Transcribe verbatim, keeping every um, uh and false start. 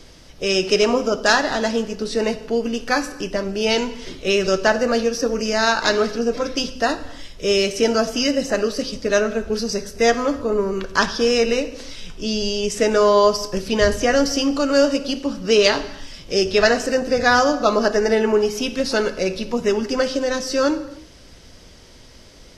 Eh, queremos dotar a las instituciones públicas y también eh, dotar de mayor seguridad a nuestros deportistas. Eh, siendo así, desde Salud se gestionaron recursos externos con un A G L y se nos financiaron cinco nuevos equipos D E A eh, que van a ser entregados, vamos a tener en el municipio, son equipos de última generación